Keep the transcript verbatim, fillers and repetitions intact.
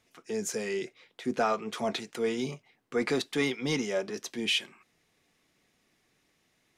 is a two thousand twenty-three Breaker Street Media distribution.